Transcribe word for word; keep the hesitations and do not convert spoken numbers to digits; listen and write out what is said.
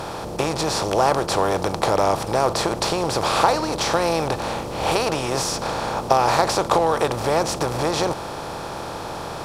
Aegis and Laboratory have been cut off. Now two teams of highly trained Hades, uh, Hexacore Advanced Division